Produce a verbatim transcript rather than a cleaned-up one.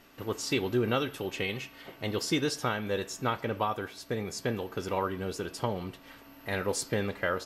let's see, we'll do another tool change, and you'll see this time that it's not going to bother spinning the spindle because it already knows that it's homed, and it'll spin the carousel